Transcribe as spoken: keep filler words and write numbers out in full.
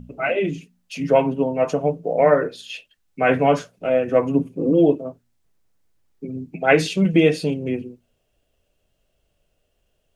mais jogos do Nottingham Forest, mais nós, é, jogos do Fulham, mais time B assim mesmo.